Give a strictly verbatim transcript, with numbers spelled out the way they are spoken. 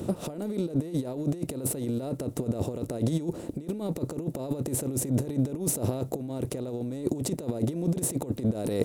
ಹಣವಿಲ್ಲದೆ ಯಾವುದೇ ಕೆಲಸ ಇಲ್ಲ ತತ್ವದ ಹೊರತಾಗಿಯೂ ನಿರ್ಮಾಪಕರು ಪಾವತಿಸಲು ಸಿದ್ಧರಿದ್ದರೂ ಸಹ ಕುಮಾರ್ ಕೆಲವೊಮ್ಮೆ ಉಚಿತವಾಗಿ ಮುದ್ರಿಸಿಕೊಟ್ಟಿದ್ದಾರೆ.